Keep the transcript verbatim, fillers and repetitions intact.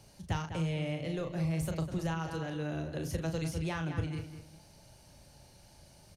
eh, lo, è stato accusato dal, dall'Osservatorio siriano per i diritti